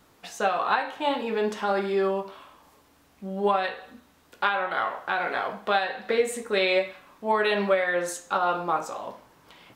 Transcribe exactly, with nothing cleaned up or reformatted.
So I can't even tell you what, I don't know, I don't know. But basically, Warden wears a muzzle.